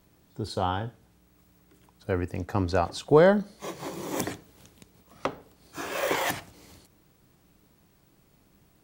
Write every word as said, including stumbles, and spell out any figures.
the side. So everything comes out square.